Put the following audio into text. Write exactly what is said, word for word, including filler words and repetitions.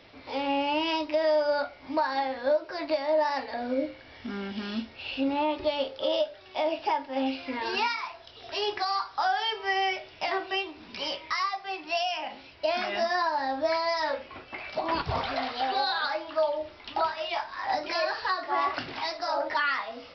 Maluco de lado. Mhm. Snake eat a surface now. Yeah, he got over up in the over there. Yeah, yeah. Go, go, go, go, go, guys.